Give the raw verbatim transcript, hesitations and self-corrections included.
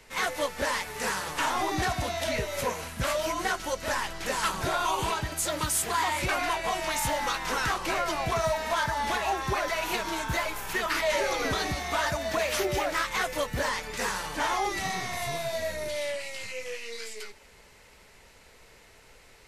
Ever back down. I will never give up. I can never back down. I put my heart into my swag. I'm always on my grind. I get the world right away. When they hit me, they feel me. I get the money right away. Can I ever back down?